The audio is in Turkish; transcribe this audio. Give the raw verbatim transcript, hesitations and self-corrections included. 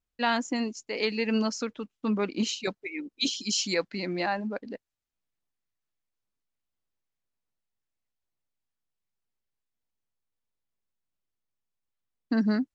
Lensin işte ellerim nasır tutsun böyle iş yapayım. İş işi yapayım yani böyle. Hı hı.